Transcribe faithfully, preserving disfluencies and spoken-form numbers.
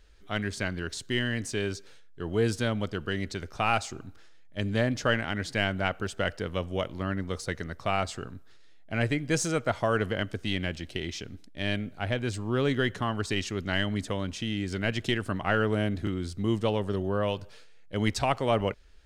understand their experiences, their wisdom, what they're bringing to the classroom, and then trying to understand that perspective of what learning looks like in the classroom. And I think this is at the heart of empathy in education. And I had this really great conversation with Naomi Tolan. She's an educator from Ireland who's moved all over the world. And we talk a lot about